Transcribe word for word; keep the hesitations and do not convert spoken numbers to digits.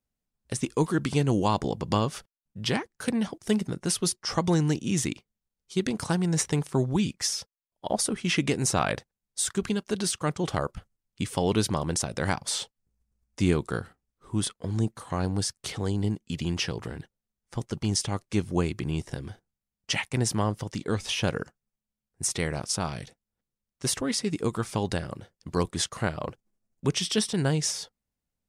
As the ogre began to wobble up above, Jack couldn't help thinking that this was troublingly easy. He had been climbing this thing for weeks. Also, he should get inside. Scooping up the disgruntled harp, he followed his mom inside their house. The ogre, whose only crime was killing and eating children, felt the beanstalk give way beneath him. Jack and his mom felt the earth shudder and stared outside. The stories say the ogre fell down and broke his crown, which is just a nice,